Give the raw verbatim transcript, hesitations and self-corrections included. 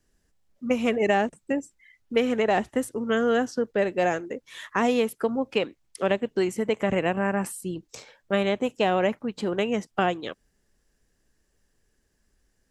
Me generaste, me generaste una duda súper grande. Ay, es como que, ahora que tú dices de carrera rara, sí. Imagínate que ahora escuché una en España.